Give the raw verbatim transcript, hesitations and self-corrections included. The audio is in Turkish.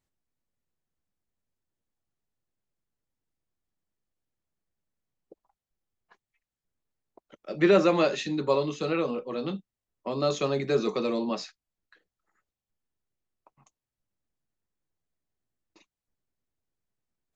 Biraz ama şimdi balonu söner or- oranın. Ondan sonra gideriz, o kadar olmaz.